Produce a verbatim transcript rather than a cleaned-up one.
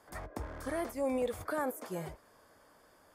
Радиомир в Канске.